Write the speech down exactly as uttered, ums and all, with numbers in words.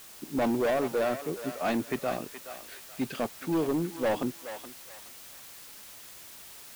Manualwerke und ein Pedal. Die Trakturen waren